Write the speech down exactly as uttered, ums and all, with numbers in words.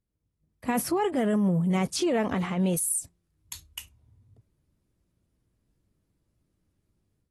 Kasuwar garinmu na ci ran Alhamis.